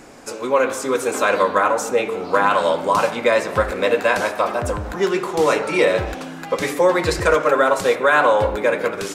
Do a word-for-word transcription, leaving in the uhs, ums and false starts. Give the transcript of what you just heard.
We wanted to see what's inside of a rattlesnake rattle. A lot of you guys have recommended that, and I thought that's a really cool idea. But before we just cut open a rattlesnake rattle, we gotta come to this